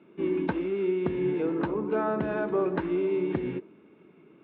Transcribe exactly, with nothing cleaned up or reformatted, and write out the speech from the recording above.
Eu nunca me envolvi.